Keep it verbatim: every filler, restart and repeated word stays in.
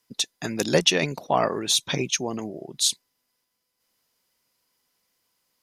and the Ledger Enquirer's Page One Awards.